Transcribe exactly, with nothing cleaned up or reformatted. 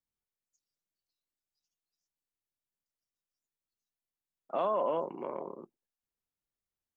اه اه ما